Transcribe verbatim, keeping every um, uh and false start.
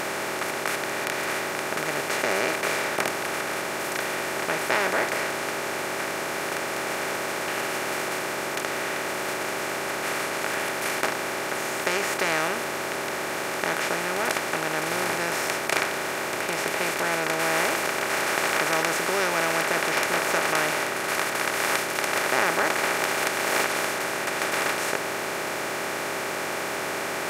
I'm going to take my fabric, face down. Actually, you know what? I'm going to move this piece of paper out of the way, because all this glue, I don't want that to mix up my fabric.